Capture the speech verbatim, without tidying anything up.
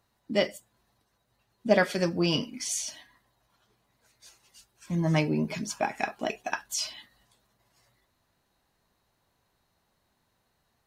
that's, that are for the wings. And then my wing comes back up like that.